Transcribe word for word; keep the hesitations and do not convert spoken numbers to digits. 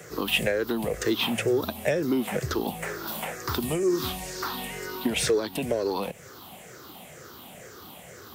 motion editor, rotation tool, and movement tool to move your selected model in.